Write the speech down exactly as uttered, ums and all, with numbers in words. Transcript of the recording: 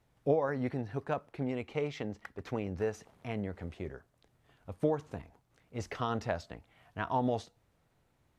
Or you can hook up communications between this and your computer. A fourth thing is contesting. Now, almost